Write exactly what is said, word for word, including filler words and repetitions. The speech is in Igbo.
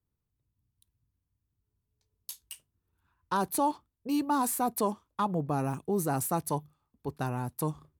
Atọ n'ime asatọ amụbara ụzọ asatọ pụtara atọ.